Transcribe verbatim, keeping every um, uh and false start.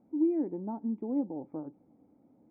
weird and not enjoyable for